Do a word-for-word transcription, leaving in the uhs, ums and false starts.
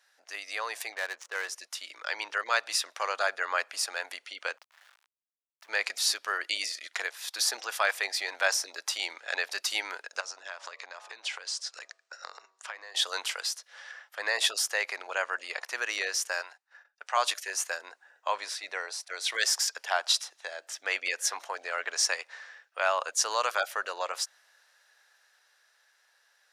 The the only thing that it's there is the team. I mean, there might be some prototype, there might be some M V P, but to make it super easy, kind of to simplify things, you invest in the team. And if the team doesn't have like enough interest, like um, financial interest, financial stake in whatever the activity is, then the project is, then obviously there's there's risks attached that maybe at some point they are going to say, well, it's a lot of effort, a lot of